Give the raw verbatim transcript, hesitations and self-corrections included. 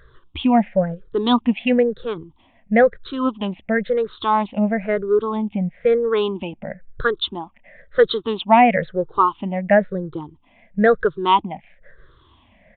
Purefoy, the milk of human kin. Milk, too, of those burgeoning stars overhead rudolent in thin rain vapor. Punch milk, such as those rioters will quaff in their guzzling den. Milk of madness.